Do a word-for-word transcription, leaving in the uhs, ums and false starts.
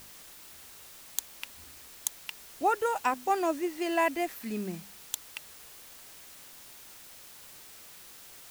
Wodo akpono vivi la ɖe fli me.